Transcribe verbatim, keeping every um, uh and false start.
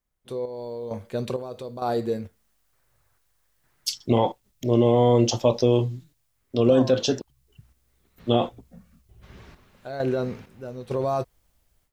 che hanno trovato a Biden. No, non ho, non ci ho fatto, non l'ho No, intercettato. No. eh, li han- li hanno trovato